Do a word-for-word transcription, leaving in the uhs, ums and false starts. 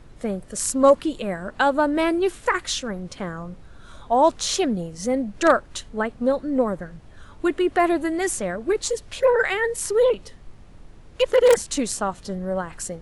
Think the smoky air of a manufacturing town, all chimneys and dirt like Milton Northern, would be better than this air, which is pure and sweet, if it is too soft and relaxing.